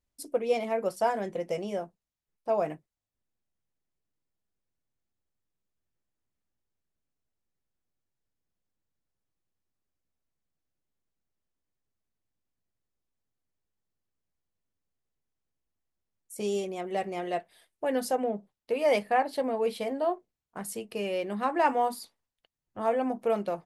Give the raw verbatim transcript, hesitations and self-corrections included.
Súper bien, es algo sano, entretenido. Está bueno. Sí, ni hablar, ni hablar. Bueno, Samu, te voy a dejar, ya me voy yendo, así que nos hablamos, nos hablamos pronto.